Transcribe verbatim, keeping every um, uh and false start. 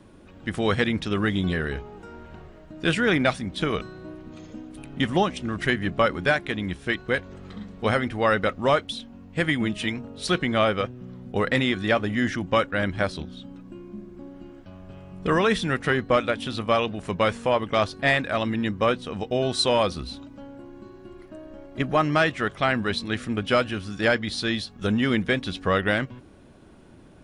before heading to the rigging area. There's really nothing to it. You've launched and retrieved your boat without getting your feet wet or having to worry about ropes, heavy winching, slipping over, or any of the other usual boat ram hassles. The release and retrieve boat latch is available for both fiberglass and aluminium boats of all sizes. It won major acclaim recently from the judges of the A B C's The New Inventors program,